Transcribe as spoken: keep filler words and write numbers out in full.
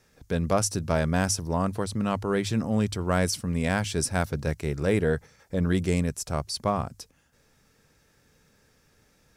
been busted by a massive law enforcement operation only to rise from the ashes half a decade later and regain its top spot.